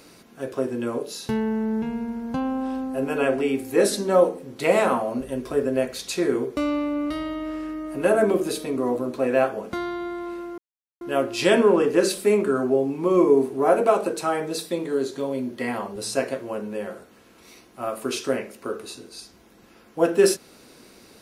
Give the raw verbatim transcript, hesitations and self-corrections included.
I play the notes, and then I leave this note down and play the next two, and then I move this finger over and play that one. Now generally this finger will move right about the time this finger is going down, the second one there, uh, for strength purposes. What this